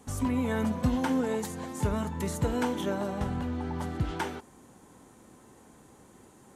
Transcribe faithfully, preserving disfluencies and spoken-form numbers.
sembilan due sorti stella